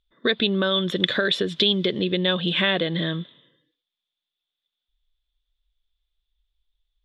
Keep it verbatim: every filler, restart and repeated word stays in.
ripping moans and curses Dean didn't even know he had in him.